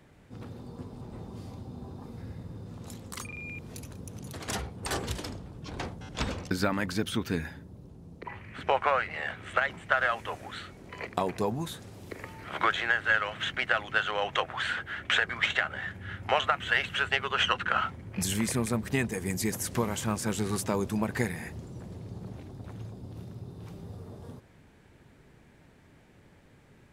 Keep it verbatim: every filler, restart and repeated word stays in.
Zamek zepsuty. Spokojnie. Znajdź stary autobus. Autobus? W godzinę zero w szpital uderzył autobus. Przebił ścianę. Można przejść przez niego do środka. Drzwi są zamknięte, więc jest spora szansa, że zostały tu markery.